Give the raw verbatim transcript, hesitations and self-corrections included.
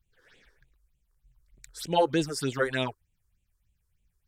Small businesses right now